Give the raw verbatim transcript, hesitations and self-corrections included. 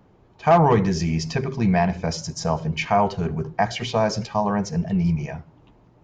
Thyroid disease typically manifests itself in childhood with exercise intolerance and anemia.